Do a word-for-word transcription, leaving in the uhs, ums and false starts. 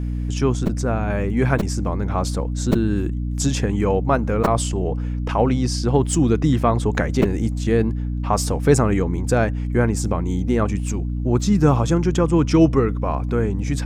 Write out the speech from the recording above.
就是在约翰尼斯堡那个 hostel， 是之前由曼德拉所逃离时候住的地方所改建的一间 hostel， 非常的有名，在约翰尼斯堡你一定要去住。我记得好像就叫做 Joburg 吧，对，你去查